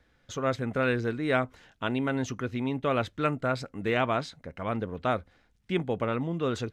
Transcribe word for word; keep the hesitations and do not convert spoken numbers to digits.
Las horas centrales del día animan en su crecimiento a las plantas de habas que acaban de brotar. Tiempo para el mundo del sector